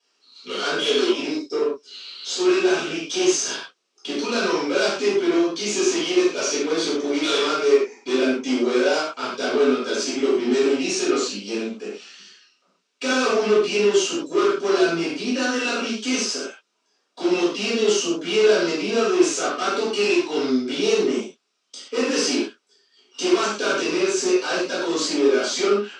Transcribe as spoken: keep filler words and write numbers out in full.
antes de Cristo, sobre la riqueza, que tú la nombraste, pero quise seguir esta secuencia un poquito más de, de la antigüedad hasta, bueno, hasta el siglo primero, y dice lo siguiente: cada uno tiene en su cuerpo la medida de la riqueza, como tiene en su pie la medida del zapato que le conviene. Es decir, que basta atenerse a esta consideración